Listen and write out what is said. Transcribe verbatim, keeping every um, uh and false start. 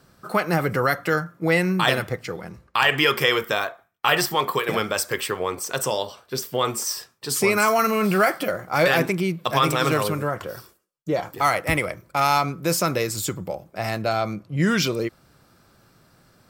Quentin have a director win than I'd, a picture win. I'd be okay with that. I just want Quentin yeah. to win Best Picture once. That's all. Just once. Just See, once. and I want him to win director. I, I think he, I think he deserves to win director. Yeah. yeah. All right. Anyway, um, this Sunday is the Super Bowl. And um, usually